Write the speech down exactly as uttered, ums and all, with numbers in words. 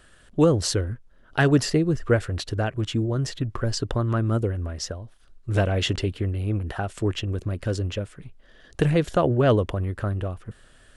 Well, sir, I would say with reference to that which you once did press upon my mother and myself, that I should take your name and have fortune with my cousin Geoffrey, that I have thought well upon your kind offer.